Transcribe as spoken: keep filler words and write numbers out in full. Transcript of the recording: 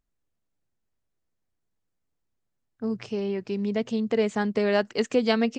Ok, ok, mira qué interesante, ¿verdad? Es que ya me